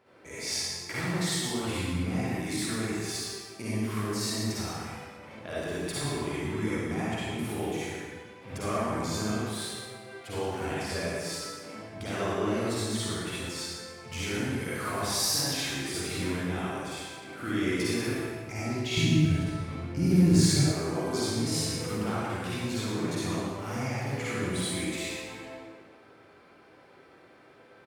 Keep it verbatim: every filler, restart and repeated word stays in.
It's come explore humanity's greatest inference in time at the totally reimagined Vulture. Darwin's notes, Tolkien's Edds, Galileo's inscriptions, journey across centuries of human knowledge, creativity, and achievement. Even discover what was missing from Doctor King's original I Have a Dream speech.